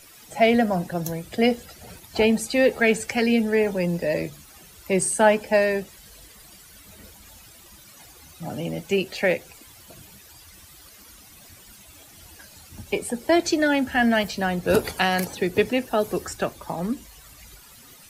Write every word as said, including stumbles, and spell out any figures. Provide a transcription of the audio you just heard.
Taylor Montgomery Clift, James Stewart, Grace Kelly in Rear Window. Here's Psycho, Marlene Dietrich. It's a thirty-nine pounds ninety-nine book, and through bibliophile books dot com